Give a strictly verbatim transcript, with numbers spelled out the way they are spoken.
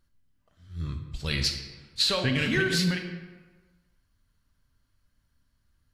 Hmm, please. So here's...